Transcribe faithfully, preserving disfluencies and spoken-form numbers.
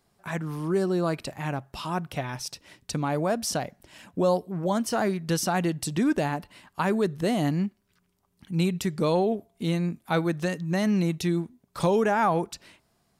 I'd really like to add a podcast to my website. Well, once I decided to do that, I would then need to go in, I would then need to code out